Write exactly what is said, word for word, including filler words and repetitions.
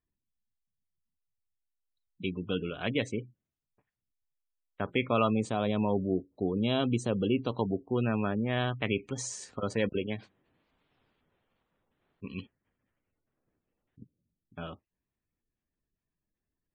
Di Google dulu aja sih. Tapi kalau misalnya mau bukunya bisa beli toko buku namanya Periplus kalau saya belinya. Mm-mm. Oh.